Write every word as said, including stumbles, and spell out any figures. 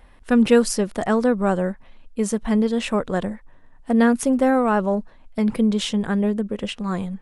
From Joseph, the elder brother, is appended a short letter, announcing their arrival and condition under the British Lion.